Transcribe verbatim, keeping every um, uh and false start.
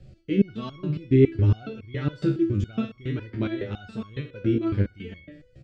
ان غاروں کی دیکھ بھال ریاست گجرات کے محکمہ آثار قدیمہ کرتی ہے۔